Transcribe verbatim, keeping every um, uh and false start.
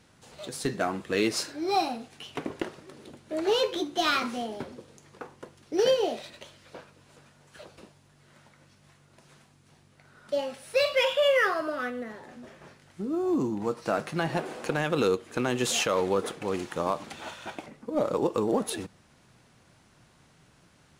Just sit down, please. Look. Look, Daddy. Look. It's superhero Mono. Ooh, what that? Can I have? Can I have a look? Can I just show what what you got? Whoa, what's it?